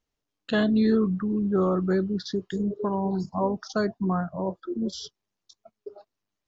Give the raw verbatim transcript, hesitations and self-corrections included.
Can you do your babysitting from outside my office?